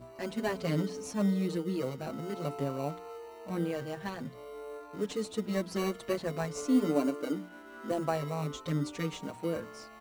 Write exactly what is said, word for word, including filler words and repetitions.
and to that end some use a wheel about the middle of their rod, or near their hand, which is to be observed better by seeing one of them than by a large demonstration of words.